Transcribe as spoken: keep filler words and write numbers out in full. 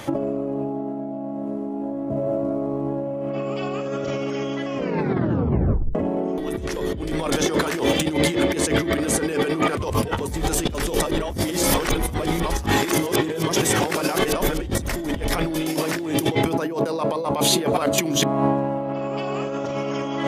Unë i marrë vesh jo ka jo, ti nuk i e pjesë e grupi nëse neve nuk në do. Opozitës i ka zoha i rafi, së është në të bajima, e së në dire ma shtë s'ka ma lakë, e rafe me i s'kuin, e kanuni i majmuin, du më bëta jo dhe lapa lapa fshie pak qumë.